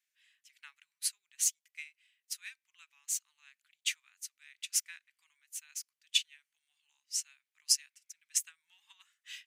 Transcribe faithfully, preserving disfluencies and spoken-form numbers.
Těch návrhů jsou desítky. Co je podle vás ale klíčové, co by české ekonomice skutečně pomohlo se rozjet? Kdybyste mohl